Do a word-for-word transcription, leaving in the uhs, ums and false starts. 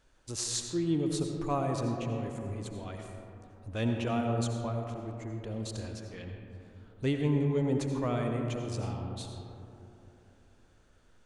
A scream of surprise and joy from his wife, and then Giles quietly withdrew downstairs again, leaving the women to cry in each other's arms.